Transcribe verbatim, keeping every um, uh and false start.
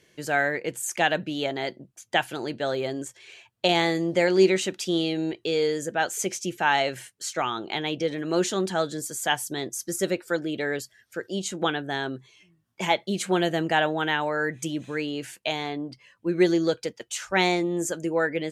are. It's got a B in it. It's definitely billions. And their leadership team is about sixty-five strong. And I did an emotional intelligence assessment specific for leaders for each one of them. Had each one of them got a one hour debrief. And we really looked at the trends of the organization